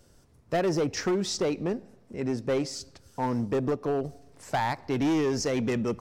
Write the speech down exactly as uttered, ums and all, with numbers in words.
That is a true statement. It is based on biblical fact. It is a biblical